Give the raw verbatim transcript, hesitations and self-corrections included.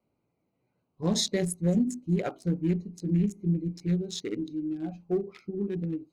Roschdestwenski absolvierte zunächst die Militärische Ingenieurhochschule der